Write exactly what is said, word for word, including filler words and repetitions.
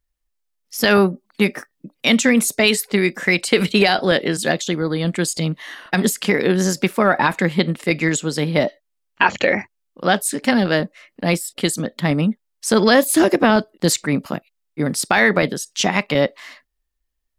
So you're entering space through a creativity outlet is actually really interesting. I'm just curious, was this before or after Hidden Figures was a hit? After. Well, that's kind of a nice kismet timing. So let's talk about the screenplay. You're inspired by this jacket.